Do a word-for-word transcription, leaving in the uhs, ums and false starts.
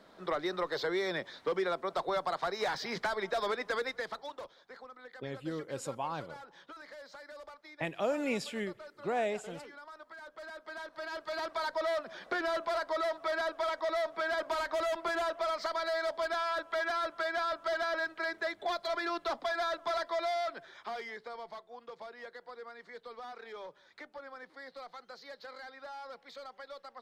Aliendro que se viene, domina la pelota, juega para Farías, así está habilitado Benítez, Benítez, Facundo, deja una if you're a survivor. And only through grace and penal, penal, penal, penal para Colón, penal para Colón, penal para Colón, penal para Colón, penal para Sabanero, penal, penal, penal, penal en treinta y cuatro minutos, penal para Colón. Ahí estaba Facundo Farías, que pone manifiesto el barrio, que pone manifiesto la fantasía hecha realidad, pisó la pelota.